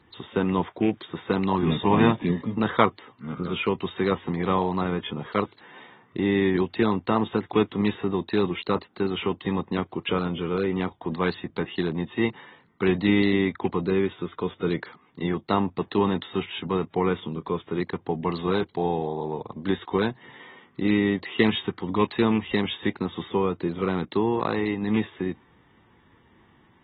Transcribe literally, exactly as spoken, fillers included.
съвсем нов клуб, съвсем нови условия на хард, защото сега съм играл най-вече на хард и отивам там, след което мисля да отида до Щатите, защото имат няколко чаленджера и няколко двадесет и пет хилядници преди Купа Дейвис с Коста Рика. И оттам пътуването също ще бъде по-лесно до Коста Рика, по-бързо е, по-близко е. И хем ще се подготвям, хем ще свикна с условията и с времето, а и не ми се